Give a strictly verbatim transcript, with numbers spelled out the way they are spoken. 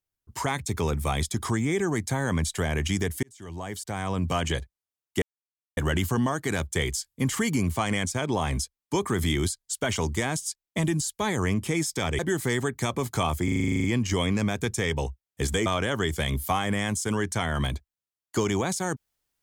Practical advice to create a retirement strategy that fits your lifestyle and budget. Get ready for market updates, intriguing finance headlines, book reviews, special guests, and inspiring case studies. Grab your favorite cup of coffee and join them at the table as they talk about everything finance and retirement. Go to S R